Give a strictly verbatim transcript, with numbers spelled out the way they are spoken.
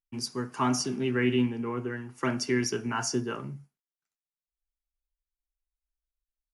were constantly raiding the northern frontiers of Macedon.